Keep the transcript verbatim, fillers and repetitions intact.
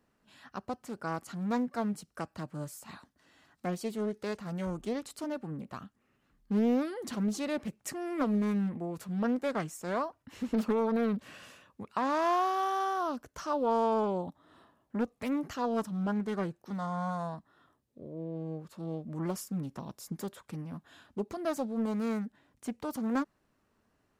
아파트가 장난감 집 같아 보였어요. 날씨 좋을 때 다녀오길 추천해봅니다. 음, 잠실에 백 층 넘는 뭐 전망대가 있어요? 저는 아, 그 타워, 롯땡타워 전망대가 있구나. 오, 저 몰랐습니다. 진짜 좋겠네요. 높은 데서 보면은 집도 장난